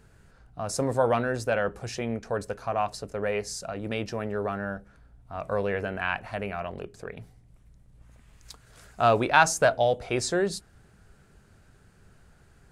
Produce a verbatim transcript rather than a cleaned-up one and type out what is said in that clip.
Uh, some of our runners that are pushing towards the cutoffs of the race, uh, you may join your runner uh, earlier than that, heading out on loop three. Uh, we ask that all pacers